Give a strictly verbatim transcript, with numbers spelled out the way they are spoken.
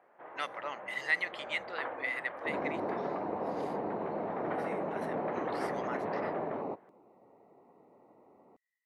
No, perdón, en el año quinientos después, después de Cristo. Sí, hace muchísimo más.